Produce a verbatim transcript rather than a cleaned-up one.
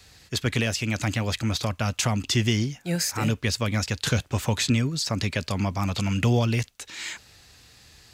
Det spekuleras kring att han kanske kommer starta Trump T V. Han uppges vara ganska trött på Fox News. Han tycker att de har behandlat honom dåligt.